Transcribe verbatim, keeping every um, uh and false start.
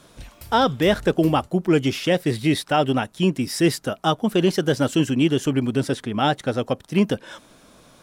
Aberta com uma cúpula de chefes de Estado na quinta e sexta, a Conferência das Nações Unidas sobre Mudanças Climáticas, a COP trinta,